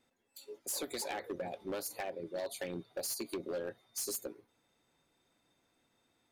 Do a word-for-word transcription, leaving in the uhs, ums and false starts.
A circus acrobat must have a well-trained vestibular system.